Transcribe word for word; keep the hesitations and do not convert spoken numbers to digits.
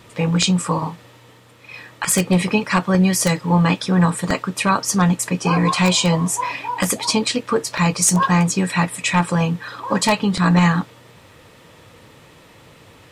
you've been wishing for. A significant couple in your circle will make you an offer that could throw up some unexpected irritations, as it potentially puts paid to some plans you have had for travelling or taking time out.